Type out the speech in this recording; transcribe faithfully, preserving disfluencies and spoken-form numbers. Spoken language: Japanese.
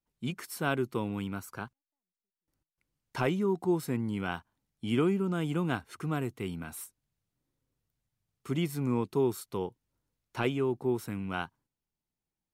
いくつあると思いますか？太陽光線にはいろいろな色が含まれています。プリズムを通すと太陽光線は